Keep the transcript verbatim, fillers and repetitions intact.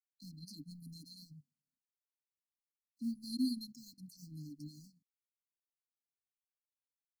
แต่หนูถือเป็นวันนี้ได้คือเรื่องนั้นกลายเป็นข่าวใหญ่ไปแล้ว